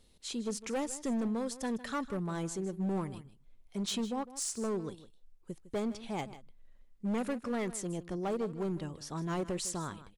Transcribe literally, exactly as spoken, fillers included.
She was dressed in the most uncompromising of mourning, and she walked slowly, with bent head, never glancing at the lighted windows on either side.